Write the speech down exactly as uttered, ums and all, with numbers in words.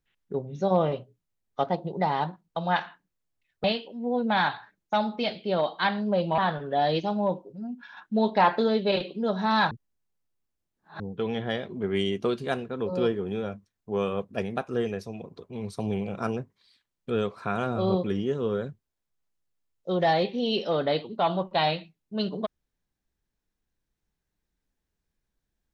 Đúng rồi, có thạch nhũ đá ông ạ. Thế cũng vui mà. Xong tiện kiểu ăn mấy món ăn ở đấy, xong rồi cũng mua cá tươi về cũng được ha. Ừ, tôi nghe hay á, bởi vì tôi thích ăn các đồ tươi, Ừ, kiểu như là vừa đánh bắt lên này xong bọn tôi, ừ, xong mình ăn ấy, rồi khá là hợp ừ, lý rồi ấy. ừ đấy thì ở đấy cũng có một cái, mình cũng